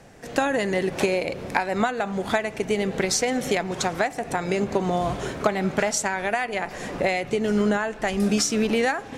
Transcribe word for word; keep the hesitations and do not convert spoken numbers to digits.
En el que además las mujeres que tienen presencia muchas veces también como con empresas agrarias eh, tienen una alta invisibilidad.